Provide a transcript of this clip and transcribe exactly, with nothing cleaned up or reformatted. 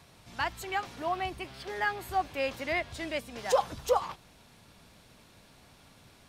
맞춤형 로맨틱 신랑 수업 데이트를 준비했습니다. 쫙! 쫙!